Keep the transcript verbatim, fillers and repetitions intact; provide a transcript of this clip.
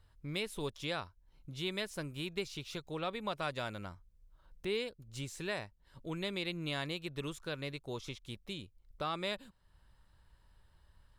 में सोचेआ जे में संगीत दे शिक्षक कोला बी मता जाननां, ते जिसलै उ'न्नै मेरे ञ्याणे गी दरुस्त करने दी कोशश कीती तां में